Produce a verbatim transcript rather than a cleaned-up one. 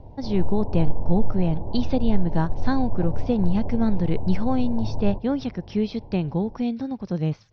ななじゅうごてんごおくえん、イーサリアムがさんおくろくせんにひゃくまんドル、日本円にしてよんひゃくきゅうじゅってんごおくえんとのことです。